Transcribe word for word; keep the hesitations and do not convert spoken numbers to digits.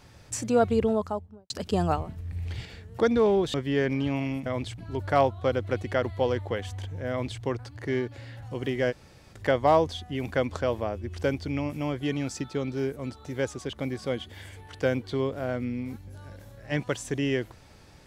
Decidiu abrir um local como este aqui em Angola? Quando não havia nenhum local para praticar o polo equestre, é um desporto que obriga de cavalos e um campo relevado e, portanto, não, não havia nenhum sítio onde, onde tivesse essas condições. Portanto, um, em parceria